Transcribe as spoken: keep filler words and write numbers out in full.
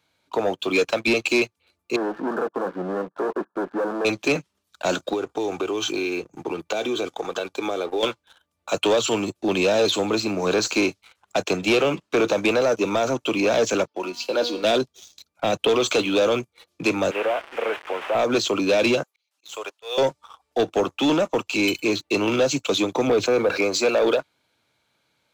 como autoridad también que es un reconocimiento especialmente al Cuerpo de Bomberos eh, Voluntarios, al comandante Malagón, a todas sus unidades, hombres y mujeres que atendieron, pero también a las demás autoridades, a la Policía Nacional, a todos los que ayudaron de manera responsable, solidaria y sobre todo oportuna, porque es en una situación como esa de emergencia, Laura,